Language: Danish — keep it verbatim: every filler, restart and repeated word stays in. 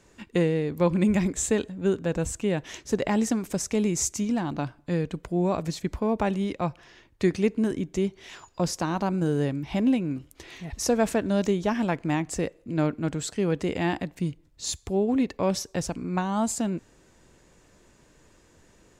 øh, hvor hun ikke engang selv ved, hvad der sker. Så det er ligesom forskellige stilarter, øh, du bruger, og hvis vi prøver bare lige at dykke lidt ned i det, og starter med øh, handlingen, ja. Så i hvert fald noget af det, jeg har lagt mærke til, når, når du skriver, det er, at vi sprogligt også, altså meget sådan